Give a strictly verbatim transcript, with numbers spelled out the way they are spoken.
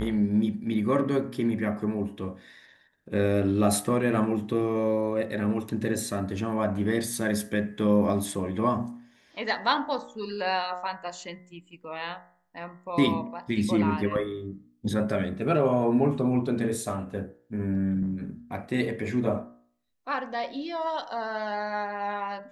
E mi, mi ricordo che mi piacque molto. Eh, la storia era molto, era molto interessante, diciamo, va diversa rispetto al solito, va? Esatto, va un po' sul eh, fantascientifico, eh? È un po' Sì, sì, sì, perché particolare. poi esattamente, però molto molto interessante. Mm, a te è piaciuta? Guarda, io eh,